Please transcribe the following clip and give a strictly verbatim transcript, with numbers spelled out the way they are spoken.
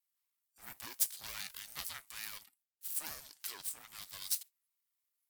Let's play another round from California Host.